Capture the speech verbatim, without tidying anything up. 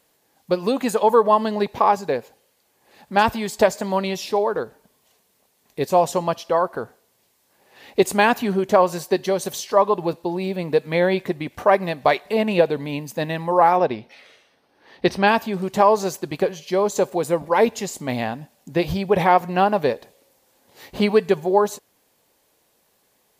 But Luke is overwhelmingly positive. Matthew's testimony is shorter. It's also much darker. It's Matthew who tells us that Joseph struggled with believing that Mary could be pregnant by any other means than immorality. It's Matthew who tells us that because Joseph was a righteous man, that he would have none of it. He would divorce.